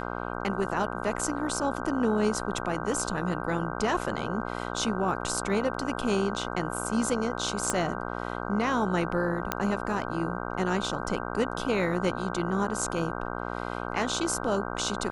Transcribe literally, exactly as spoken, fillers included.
and without vexing herself at the noise, which by this time had grown deafening, she walked straight up to the cage, and seizing it, she said, "Now, my bird, I have got you, and I shall take good care that you do not escape." As she spoke, she took